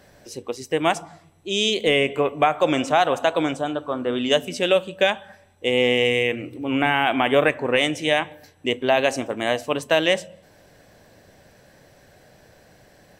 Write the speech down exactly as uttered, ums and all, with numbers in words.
ecosistemas y eh, va a comenzar o está comenzando con debilidad fisiológica, eh, una mayor recurrencia de plagas y enfermedades forestales.